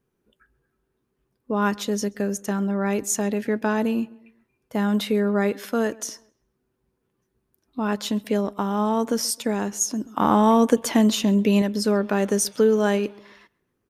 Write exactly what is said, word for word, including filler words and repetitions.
Watch as it goes down the right side of your body, down to your right foot. Watch and feel all the stress and all the tension being absorbed by this blue light